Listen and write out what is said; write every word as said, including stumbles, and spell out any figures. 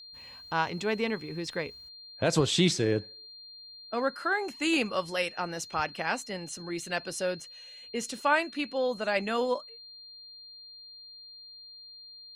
Uh, enjoyed the interview. He was great. That's what she said. A recurring theme of late on this podcast in some recent episodes is to find people that I know